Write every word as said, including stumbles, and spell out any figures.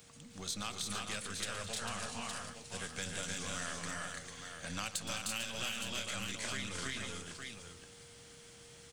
was not to forget the terrible harm that had been done to America, and not to let nine eleven become the prelude